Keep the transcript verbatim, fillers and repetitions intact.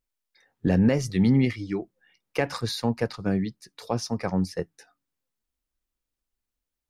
La Messe de Minuit Rio quatre cent quatre-vingt-huit trois cent quarante-sept.